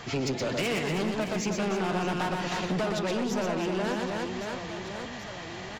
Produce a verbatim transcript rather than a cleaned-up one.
Fins i tot, eh? Ell participa en una bona part dels veïns de la vila